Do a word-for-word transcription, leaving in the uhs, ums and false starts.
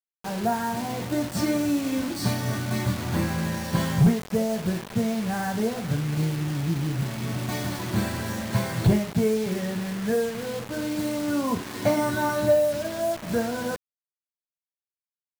I like the teams with everything I'd ever need. Can't get enough of you, and I love the